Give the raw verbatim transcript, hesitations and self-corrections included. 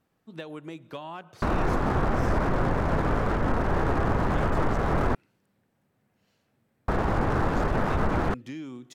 that would make God pleased with us. There's nothing we can do